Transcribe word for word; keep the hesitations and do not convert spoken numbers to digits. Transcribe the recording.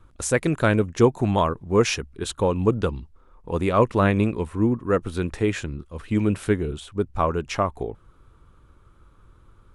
A second kind of Jokumar worship is called muddam, or the outlining of rude representations of human figures with powdered charcoal.